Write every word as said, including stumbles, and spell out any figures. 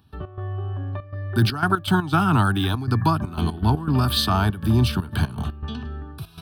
The driver turns on R D M with a button on the lower left side of the instrument panel.